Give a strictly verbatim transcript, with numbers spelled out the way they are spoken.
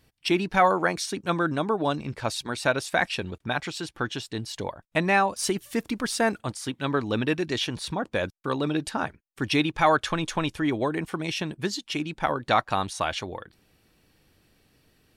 J D Power ranks Sleep Number number one in customer satisfaction with mattresses purchased in-store. And now, save fifty percent on Sleep Number Limited Edition smart beds for a limited time. For J D Power twenty twenty-three award information, visit j d power dot com slash awards.